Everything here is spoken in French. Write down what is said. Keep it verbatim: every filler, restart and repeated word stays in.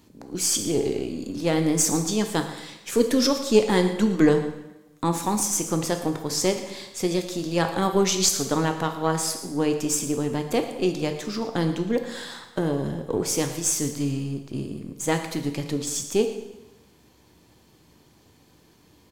ou s'il y a un incendie, enfin, il faut toujours qu'il y ait un double. En France, c'est comme ça qu'on procède, c'est-à-dire qu'il y a un registre dans la paroisse où a été célébré le baptême et il y a toujours un double euh, au service des, des actes de catholicité.